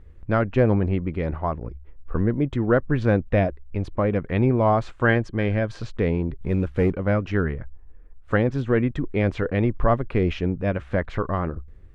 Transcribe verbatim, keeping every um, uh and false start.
"Now, gentlemen," he began haughtily, "permit me to represent that, in spite of any loss France may have sustained in the fate of Algeria, France is ready to answer any provocation that affects her honor.